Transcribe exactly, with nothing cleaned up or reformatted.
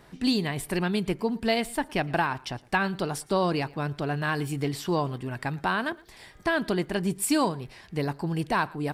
Disciplina estremamente complessa che abbraccia tanto la storia quanto l'analisi del suono di una campana, tanto le tradizioni della comunità a cui